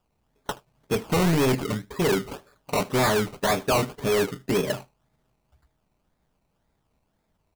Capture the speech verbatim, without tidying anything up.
The foliage and twigs are browned by dark-tailed deer.